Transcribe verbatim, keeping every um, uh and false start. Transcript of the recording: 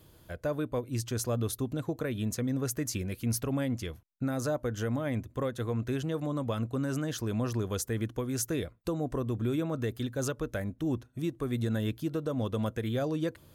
та випав із числа доступних українцям інвестиційних інструментів. На запит Gmind протягом тижня в Монобанку не знайшли можливостей відповісти, тому продублюємо декілька запитань тут, відповіді на які додамо до матеріалу як